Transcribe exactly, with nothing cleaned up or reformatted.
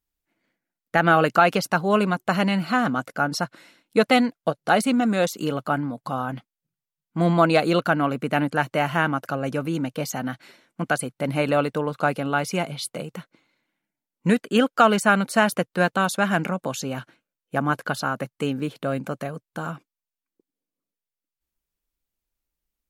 Tämä oli kaikesta huolimatta hänen häämatkansa, joten ottaisimme myös Ilkan mukaan. Mummon ja Ilkan oli pitänyt lähteä häämatkalle jo viime kesänä, mutta sitten heille oli tullut kaikenlaisia esteitä. Nyt Ilkka oli saanut säästettyä taas vähän roposia, ja matka saatettiin vihdoin toteuttaa.